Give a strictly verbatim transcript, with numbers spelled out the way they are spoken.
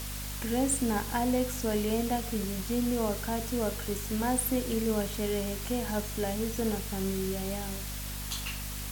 Grace na Alex walienda kijijini wakati wa Krismasi ili washerehekee hafla hizo na familia yao.